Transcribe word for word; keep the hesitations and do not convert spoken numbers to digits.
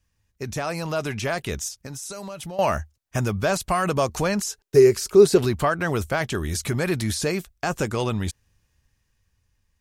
Italian leather jackets, and so much more. And the best part about Quince, they exclusively partner with factories committed to safe, ethical, and responsible